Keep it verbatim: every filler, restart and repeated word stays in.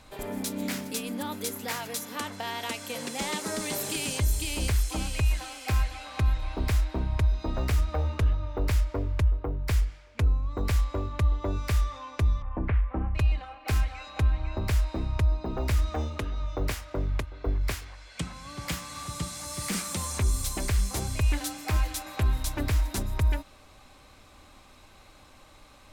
You know this love is hard, but I can never escape.